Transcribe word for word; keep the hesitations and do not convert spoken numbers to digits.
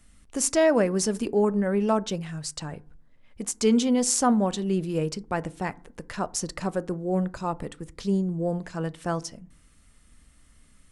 The stairway was of the ordinary lodging-house type, its dinginess somewhat alleviated by the fact that the cups had covered the worn carpet with clean, warm-coloured felting.